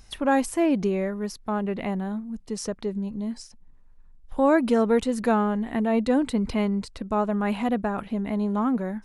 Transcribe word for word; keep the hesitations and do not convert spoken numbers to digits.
"That's what I say, dear," responded Anna with deceptive meekness. "Poor Gilbert is gone, and I don't intend to bother my head about him any longer."